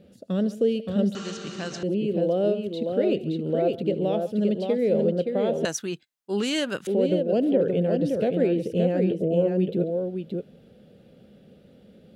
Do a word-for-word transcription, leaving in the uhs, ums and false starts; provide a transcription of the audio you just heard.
honestly come to this because we love to create. We love to get lost in the material, in the process. We live for the wonder in our discoveries, and or we do it.